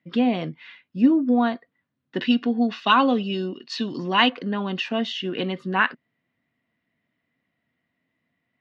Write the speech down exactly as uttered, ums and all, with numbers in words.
Again, you want the people who follow you to like, know, and trust you, and it's not